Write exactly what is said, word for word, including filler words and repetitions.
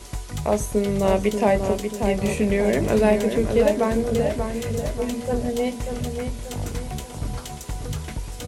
aslında bir title bir diye düşünüyorum. Özellikle Türkiye'de ben de o yüzden hani